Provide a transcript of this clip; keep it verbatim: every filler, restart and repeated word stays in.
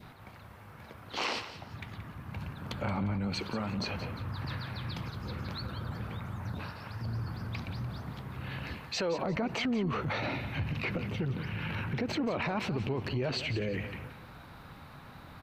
Ah, my nose, it runs. So I got through, I got through, I got through about half of the book yesterday.